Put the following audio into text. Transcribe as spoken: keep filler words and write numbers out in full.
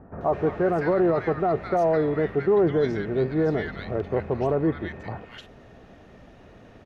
Ako je cena goriva kod nas kao i u nekoj drugoj zemlji, razvijenoj, to što mora biti.